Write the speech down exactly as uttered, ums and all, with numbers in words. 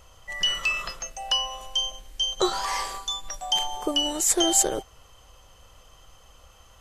僕もそろそろ